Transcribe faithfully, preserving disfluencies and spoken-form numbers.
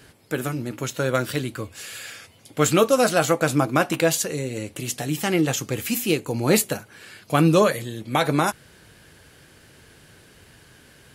Perdón, me he puesto evangélico. Pues no todas las rocas magmáticas eh, cristalizan en la superficie como esta, cuando el magma